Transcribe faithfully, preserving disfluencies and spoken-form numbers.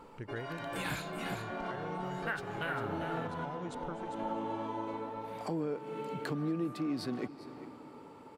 degraded? Yeah, yeah. It was always perfect. Our community is an